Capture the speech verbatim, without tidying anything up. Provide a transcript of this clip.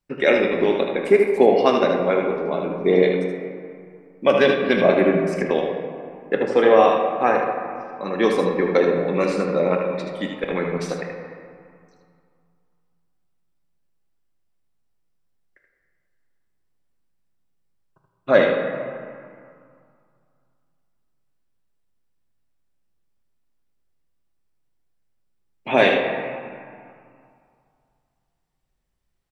時あるのかどうかって結構判断に迷うこともあるんで、まあ、全全部あげるんですけど、やっぱそれは、はい、あの、りょうさんの業界でも同じなんだなってちょっと聞いて思いましたね。はい。はい。